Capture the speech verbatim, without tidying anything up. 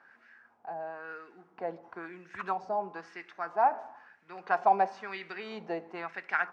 euh, ou quelque, une vue d'ensemble de ces trois axes. Donc la formation hybride était en fait caractérisée